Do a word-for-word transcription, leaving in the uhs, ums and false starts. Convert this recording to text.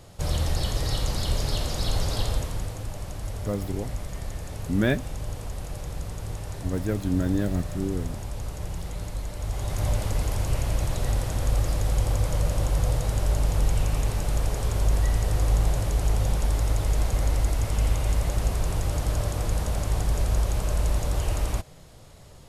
Passe droit. Mais, on va dire d'une manière un peu... Euh,